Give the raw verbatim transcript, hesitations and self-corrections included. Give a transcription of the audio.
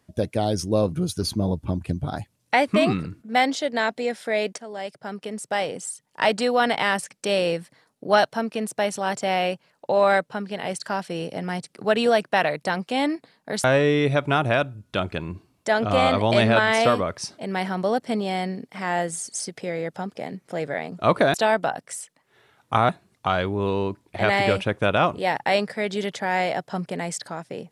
that guys loved was the smell of pumpkin pie. I think hmm. men should not be afraid to like pumpkin spice. I do want to ask Dave, what pumpkin spice latte or pumpkin iced coffee in my, what do you like better, Dunkin' or? I have not had Dunkin'. Dunkin', uh, I've only had my, Starbucks. In my humble opinion, has superior pumpkin flavoring. Okay. Starbucks. I I will have and to I, go check that out. Yeah, I encourage you to try a pumpkin iced coffee.